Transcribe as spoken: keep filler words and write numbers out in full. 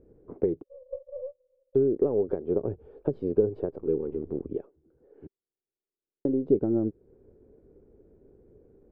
被，就是让我感觉到，哎，他其实跟其他长辈完全不一样。理解刚刚。